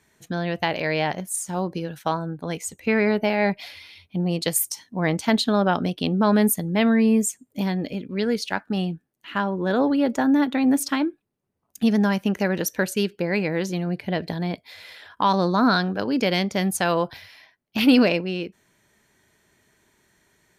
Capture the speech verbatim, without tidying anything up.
Familiar with that area. It's so beautiful on the Lake Superior there. And we just were intentional about making moments and memories. And it really struck me how little we had done that during this time, even though I think there were just perceived barriers. You know, we could have done it all along, but we didn't. And so anyway, we